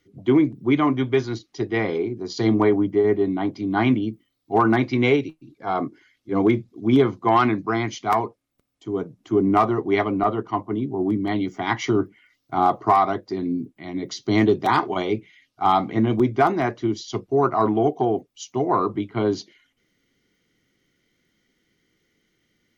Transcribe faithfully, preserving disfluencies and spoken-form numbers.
doing, we don't do business today the same way we did in nineteen ninety or nineteen eighty. Um, you know, we we have gone and branched out to a to another. We have another company where we manufacture uh, product and and expanded that way. Um, and we've done that to support our local store because